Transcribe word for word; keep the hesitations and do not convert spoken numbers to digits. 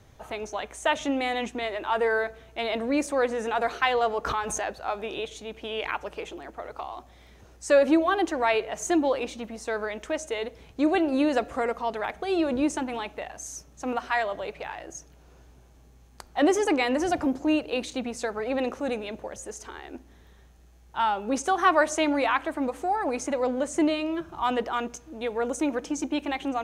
things like session management and other and, and resources and other high-level concepts of the H T T P application layer protocol. So if you wanted to write a simple H T T P server in Twisted, you wouldn't use a protocol directly. You would use something like this, some of the higher-level A P Is. And this is, again, this is a complete H T T P server, even including the imports this time. Um, we still have our same reactor from before. We see that we're listening on the on you know, we're listening for T C P connections on